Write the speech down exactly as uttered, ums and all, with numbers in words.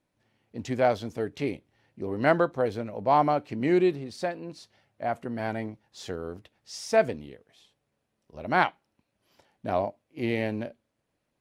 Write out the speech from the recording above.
in two thousand thirteen. You'll remember President Obama commuted his sentence after Manning served seven years. Let him out. Now, in